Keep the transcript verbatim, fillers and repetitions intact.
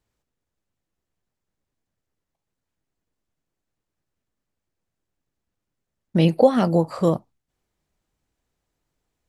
没挂过科。